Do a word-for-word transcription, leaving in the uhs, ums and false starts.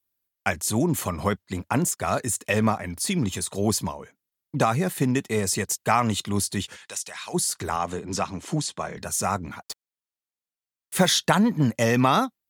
Als Sohn von Häuptling Ansgar ist Elmar ein ziemliches Großmaul. Daher findet er es jetzt gar nicht lustig, dass der Haussklave in Sachen Fußball das Sagen hat. »Verstanden, Elmar?«